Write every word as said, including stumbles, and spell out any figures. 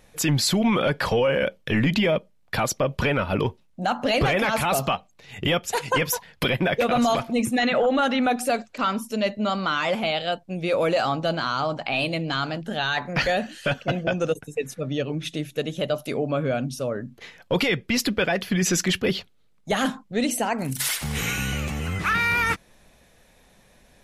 Jetzt im Zoom-Call Lydia Kaspar Brenner, hallo. Na, Brenner, Brenner Kaspar. Kaspar. Ich hab's, ich hab's Brenner Kaspar. Ja, aber macht nichts. Meine Oma hat immer gesagt, kannst du nicht normal heiraten wie alle anderen auch und einen Namen tragen, gell? Kein Wunder, dass das jetzt Verwirrung stiftet. Ich hätte auf die Oma hören sollen. Okay, bist du bereit für dieses Gespräch? Ja, würde ich sagen.